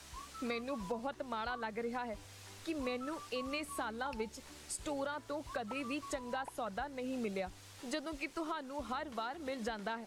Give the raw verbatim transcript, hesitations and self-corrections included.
ਮੈਨੂੰ ਬਹੁਤ ਮਾੜਾ ਲੱਗ ਰਿਹਾ ਹੈ ਕਿ ਮੈਨੂੰ ਇੰਨੇ ਸਾਲਾਂ ਵਿੱਚ ਸਟੋਰਾਂ ਤੋਂ ਕਦੇ ਵੀ ਚੰਗਾ ਸੌਦਾ ਨਹੀਂ ਮਿਲਿਆ, ਜਦੋਂ ਕਿ ਤੁਹਾਨੂੰ ਹਰ ਵਾਰ ਮਿਲ ਜਾਂਦਾ ਹੈ।